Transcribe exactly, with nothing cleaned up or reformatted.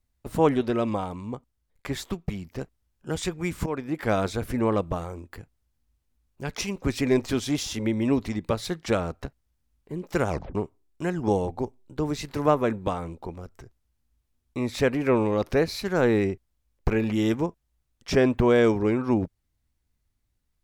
foglio della mamma, che stupita la seguì fuori di casa fino alla banca. A cinque silenziosissimi minuti di passeggiata entrarono nel luogo dove si trovava il bancomat. Inserirono la tessera e prelievo cento euro in rubli.